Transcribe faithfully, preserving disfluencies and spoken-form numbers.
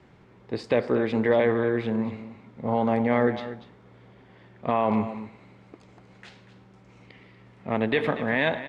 the steppers and drivers and the whole nine yards. Um, on a different rant,